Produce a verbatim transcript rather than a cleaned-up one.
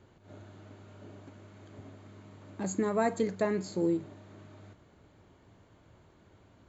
основатель танцуй